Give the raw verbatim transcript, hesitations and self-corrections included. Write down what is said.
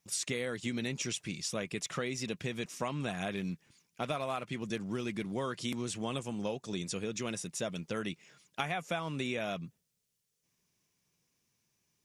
scare human interest piece. Like, it's crazy to pivot from that, and I thought a lot of people did really good work. He was one of them locally, and so he'll join us at seven thirty. I have found the um,